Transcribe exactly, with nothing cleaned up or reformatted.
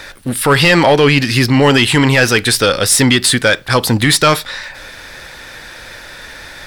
For him, although he he's more than a human, he has like just a, a symbiote suit that helps him do stuff.